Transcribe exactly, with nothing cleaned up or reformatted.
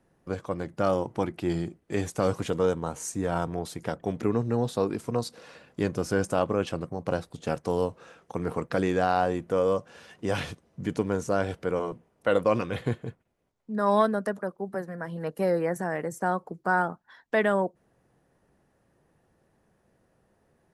desconectado porque he estado escuchando demasiada música. Compré unos nuevos audífonos y entonces estaba aprovechando como para escuchar todo con mejor calidad y todo. Y ay, vi tus mensajes, pero perdóname. No, no te preocupes, me imaginé que debías haber estado ocupado, pero